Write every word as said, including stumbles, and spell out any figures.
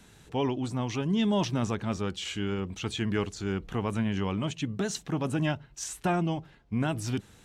Pol uznał, że nie można zakazać przedsiębiorcy prowadzenia działalności bez wprowadzenia stanu nadzwyczajnego.